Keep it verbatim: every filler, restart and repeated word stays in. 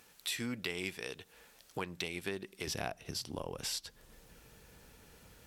to David when David is at his lowest.